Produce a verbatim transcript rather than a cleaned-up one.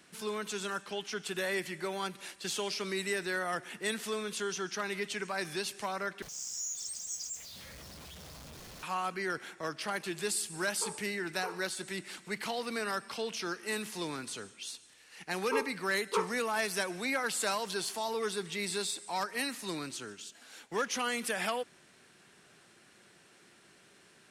Influencers in our culture today, if you go on to social media, there are influencers who are trying to get you to buy this product, hobby, or, or try to this recipe or that recipe. We call them in our culture influencers. And wouldn't it be great to realize that we ourselves, as followers of Jesus, are influencers? We're trying to help